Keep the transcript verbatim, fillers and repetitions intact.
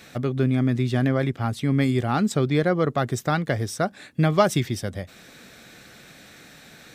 अब दुनिया में दी जाने वाली फांसियों में ईरान, सऊदी अरब और पाकिस्तान का हिस्सा नवासी फीसद है।